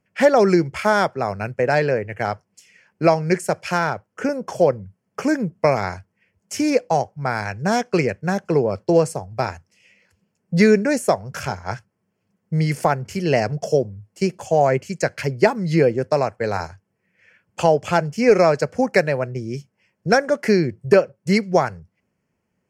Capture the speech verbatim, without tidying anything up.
ให้เราลืมภาพเหล่านั้นไปได้เลยนะครับลองนึกสภาพครึ่งคนครึ่งปลาที่ออกมาน่าเกลียดน่ากลัวตัวสองบาทยืนด้วยสองขามีฟันที่แหลมคมที่คอยที่จะขย่ำเหยื่ออยู่ตลอดเวลาเผ่าพันธุ์ที่เราจะพูดกันในวันนี้นั่นก็คือ The Deep One